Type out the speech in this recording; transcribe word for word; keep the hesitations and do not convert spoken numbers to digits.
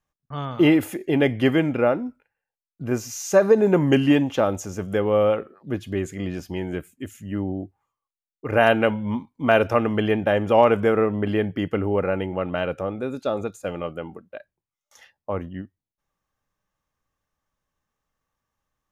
Huh. If in a given run, there's seven in a million chances if there were, which basically just means if, if you ran a marathon a million times, or if there were a million people who were running one marathon, there's a chance that seven of them would die. Or you